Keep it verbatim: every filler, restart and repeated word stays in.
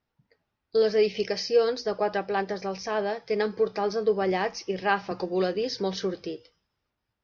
Les edificacions, de quatre plantes d'alçada, tenen portals adovellats i ràfec o voladís molt sortit.